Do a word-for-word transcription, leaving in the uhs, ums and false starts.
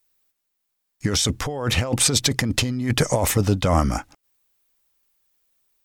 Your support helps us to continue to offer the Dharma.